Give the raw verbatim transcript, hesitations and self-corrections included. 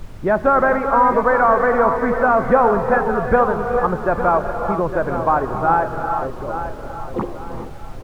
Yes, sir, baby. On the Radar Radio Freestyles. Yo, Intense in the building. I'm gonna step out. He gonna step in and body this, alright? Let's go.